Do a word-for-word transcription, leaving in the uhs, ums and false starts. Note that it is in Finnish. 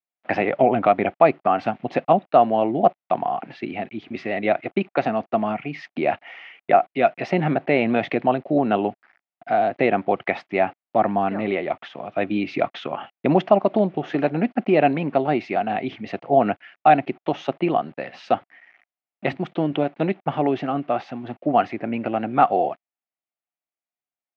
se ei ollenkaan pidä paikkaansa, mutta se auttaa mua luottamaan siihen ihmiseen ja, ja pikkasen ottamaan riskiä. Ja, ja, ja senhän mä tein myöskin, että mä olin kuunnellut ää, teidän podcastia varmaan Joo. neljä jaksoa tai viisi jaksoa. Ja musta alkoi tuntua siltä, että nyt mä tiedän, minkälaisia nämä ihmiset on, ainakin tuossa tilanteessa. Ja sitten musta tuntuu, että no nyt mä haluaisin antaa semmoisen kuvan siitä, minkälainen mä oon.